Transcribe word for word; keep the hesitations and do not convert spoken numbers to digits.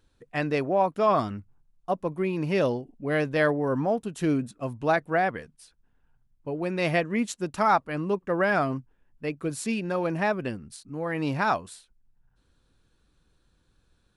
And they walked on, up a green hill where there were multitudes of black rabbits. But when they had reached the top and looked around, they could see no inhabitants, nor any house.